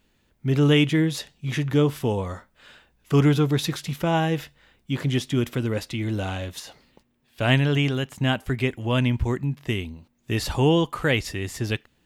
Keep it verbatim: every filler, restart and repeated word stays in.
Middle-agers, you should go four. Voters over sixty-five, you can just do it for the rest of your lives. Finally, let's not forget one important thing. This whole crisis is a